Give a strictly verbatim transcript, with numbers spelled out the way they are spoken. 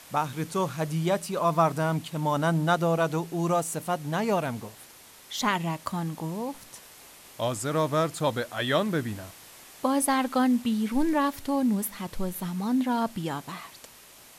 بهر تو هدیتی آوردم که مانند ندارد و او را صفت نیارم گفت. شرکان گفت حاضر آور تا به عیان ببینم. بازرگان بیرون رفت و نزهت و زمان را بیاورد.